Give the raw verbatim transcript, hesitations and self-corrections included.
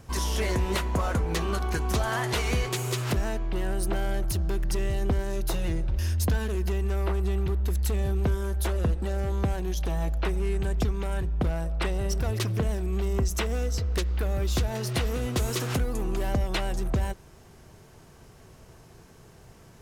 В тишине пару минут отвали. Как мне узнать тебя, где найти? Старый день, новый день, будто в темноте. Днем манишь так, ты ночью манит поверь. Сколько времени здесь, какое счастье. Просто кругом голова тебя